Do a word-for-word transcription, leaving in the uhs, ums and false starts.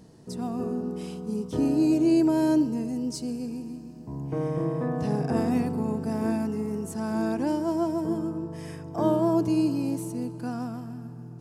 좀 이 길이 맞는지 다 알고 가는 사람 어디 있을까?